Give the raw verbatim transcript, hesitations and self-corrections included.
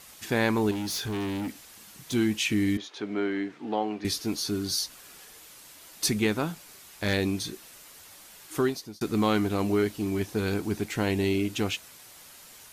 families who do choose to move long distances together. And for instance, at the moment, I'm working with a with a trainee, Josh